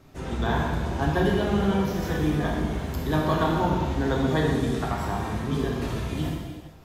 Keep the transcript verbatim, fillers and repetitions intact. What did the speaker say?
Diba? Ang dali lang naman sasabihin na ilang taon ako na nabuhay na hindi kita kasama. Hindi